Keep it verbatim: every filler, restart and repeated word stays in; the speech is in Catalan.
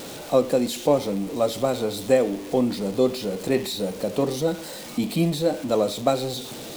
el que disposen les bases deu, onze, dotze, tretze, catorze i quinze de les bases